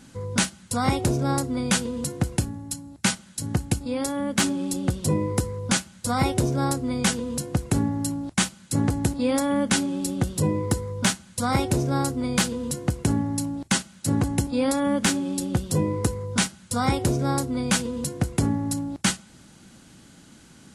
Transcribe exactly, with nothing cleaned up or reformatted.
Mike love me, you're gay. Mike love me, you're gay. Mike love me, you're gay. Mike love me.